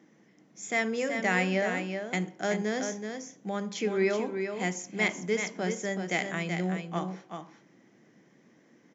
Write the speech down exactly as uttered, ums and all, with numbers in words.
Samuel, Samuel Dyer, Dyer and Ernest, and Ernest Monteiro, Monteiro has met this person, this person that I know, that I know of. of.